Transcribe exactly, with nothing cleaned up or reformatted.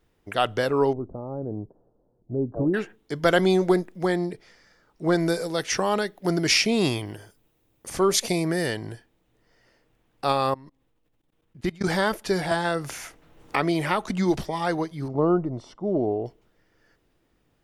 got better over time and made careers. But I mean, when when when the electronic, when the machine first came in, um, did you have to have? I mean, how could you apply what you learned in school